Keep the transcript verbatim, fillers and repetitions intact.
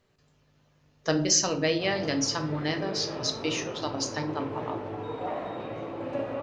També se'l veia llançant monedes als peixos de l'estany del palau.